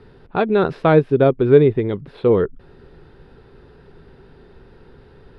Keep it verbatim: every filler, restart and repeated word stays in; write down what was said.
I've not sized it up as anything of the sort.